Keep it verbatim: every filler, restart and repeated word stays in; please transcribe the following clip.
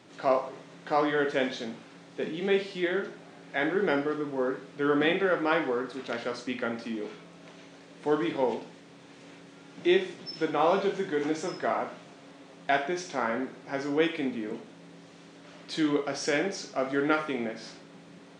call, call your attention, that ye may hear and remember the word, the remainder of my words which I shall speak unto you. For behold, if the knowledge of the goodness of God at this time has awakened you to a sense of your nothingness,